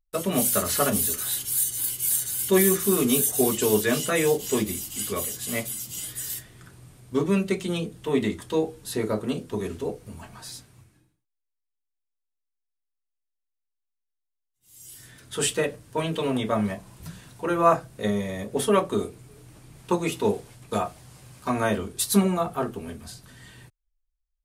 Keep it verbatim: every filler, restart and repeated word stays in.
だと思ったらさらにずらす。というふうに包丁全体を研いでいくわけですね。部分的に研いでいくと正確に研げると思います。そしてポイントのにばんめ。これは、えー、おそらく研ぐ人が考える質問があると思います。